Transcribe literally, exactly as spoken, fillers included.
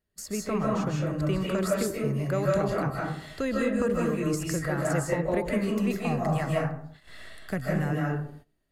Svito Mašo in ob tem krstil enega otroka. To je bil prvi obisk Gaze po prekinitvi ognja. Kardinal